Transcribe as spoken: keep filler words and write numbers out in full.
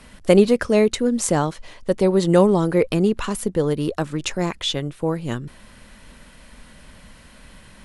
Then he declared to himself that there was no longer any possibility of retraction for him.